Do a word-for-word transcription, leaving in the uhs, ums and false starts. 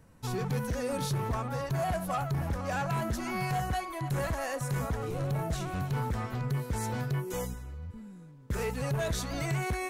شبتر شوان بلفا يا لانجي اللي ينتسفى يا لانجي بدرشي